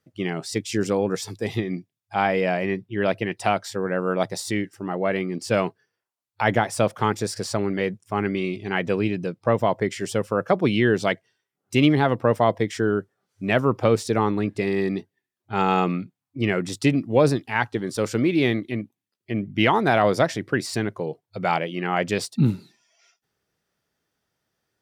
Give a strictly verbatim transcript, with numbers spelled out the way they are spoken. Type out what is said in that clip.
you know, six years old or something. And I, uh, and you're like in a tux or whatever, like a suit for my wedding. And so I got self-conscious because someone made fun of me and I deleted the profile picture. So for a couple of years, like didn't even have a profile picture, never posted on LinkedIn, um, you know, just didn't, wasn't active in social media. And, and, and beyond that, I was actually pretty cynical about it. You know, I just, mm.